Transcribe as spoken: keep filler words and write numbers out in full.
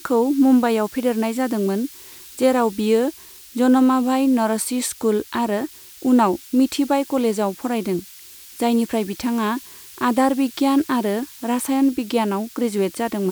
खौ मुम्बाइआव फेदेरनाय जादोंमोन, जेराव बियो जमनाबाई नरसी स्कुल आरो उनाव मिठीबाई कलेजआव फरायदों, जायनिफ्राय बिथाङा आदार बिगियान आरो रासायन बिगियानाव ग्रेजुवेट जादोंमोन।